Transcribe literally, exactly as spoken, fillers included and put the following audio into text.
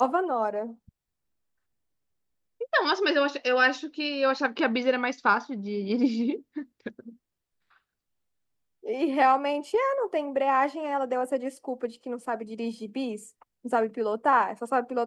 Nova Nora. Então, nossa, mas eu acho, eu acho que eu achava que a Bis era mais fácil de dirigir. E realmente é, não tem embreagem. Ela deu essa desculpa de que não sabe dirigir bis, não sabe pilotar, só sabe pilotar